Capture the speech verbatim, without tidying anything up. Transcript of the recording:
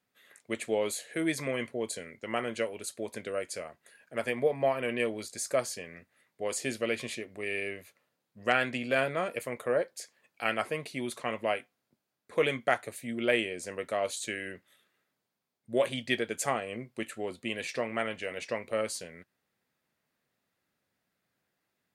which was, who is more important, the manager or the sporting director? And I think what Martin O'Neill was discussing was his relationship with Randy Lerner, if I'm correct. And I think he was kind of like pulling back a few layers in regards to what he did at the time, which was being a strong manager and a strong person.